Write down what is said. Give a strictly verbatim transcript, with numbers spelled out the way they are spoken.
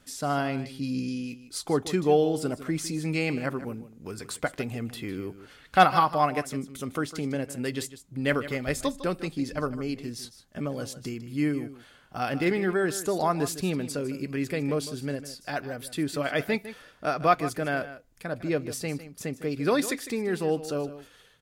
signed. He scored two goals in a preseason game, and everyone was expecting him to kind of hop on and get some, some first-team minutes, and they just never came. I still don't think he's ever made his M L S debut. Uh, and Damian Rivera is still on this team, and so he, but he's getting most of his minutes at Revs too. So I, I think uh, Buck is going to kind of be of the same same fate. He's only sixteen years old, so